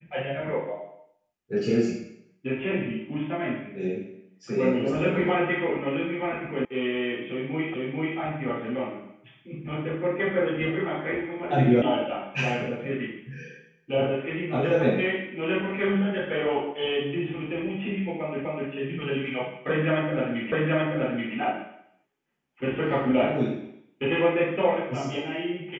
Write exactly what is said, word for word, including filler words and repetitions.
allá en Europa. El Chelsea. Del Chelsea, justamente. Sí, sí, Bueno, yo no soy muy justamente. fanático, no soy muy fanático, eh, soy muy, soy muy anti Barcelona. No sé por qué, pero siempre me ha caído muy mal el equipo, la verdad, la verdad es que sí. La verdad es que sí, A no mí sé por también. qué, no sé por qué justamente, pero eh, disfruté muchísimo cuando, cuando el Chelsea los eliminó precisamente en la semifinal, precisamente en la semifinal. Fue espectacular. Uy, Ese gol de Torres es, también ahí, que